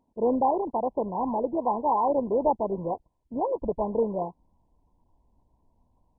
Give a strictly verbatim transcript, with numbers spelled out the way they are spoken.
ரெண்டாயிரம் தர சொன்னா மளிகை வாங்க ஆயிரம் ரூபாய் தரீங்க. ஏன் இப்படி பண்றீங்க?